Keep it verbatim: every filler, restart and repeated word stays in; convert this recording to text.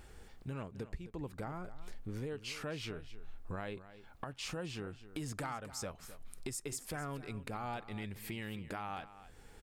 No, no, the people of God, their treasure, right? Our treasure is God himself. It's, it's found in God and in fearing God.